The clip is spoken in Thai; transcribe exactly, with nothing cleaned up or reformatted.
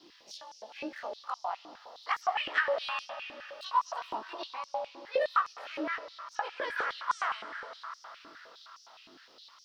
ส่งให้เขาก่อนและเขาไม่เอาเองเขาก็ขอให้ดีไปนี่ไม่ฟังใครนะเขาไม่เคยขายเขา